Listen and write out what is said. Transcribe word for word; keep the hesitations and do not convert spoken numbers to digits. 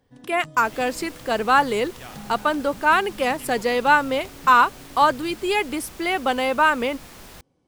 केँ आकर्षित करबा लेल अपन दोकानकेँ सजयबामे आ अद्वितीय डिस्प्ले बनयबामे